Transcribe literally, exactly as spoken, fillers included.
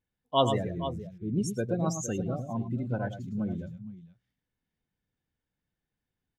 az yer verir ve nispeten az sayıda ampirik araştırmayla